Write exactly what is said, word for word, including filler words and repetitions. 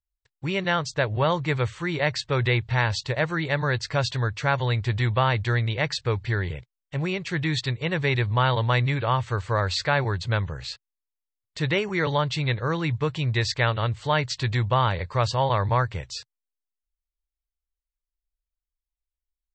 We announced that we'll give a free Expo Day pass to every Emirates customer traveling to Dubai during the Expo period, and we introduced an innovative Mile-a-Minute offer for our Skywards members. Today we are launching an early booking discount on flights to Dubai across all our markets.